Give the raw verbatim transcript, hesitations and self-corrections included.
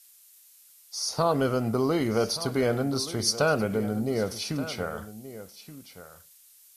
Some even believe it to be an industry standard in the near future.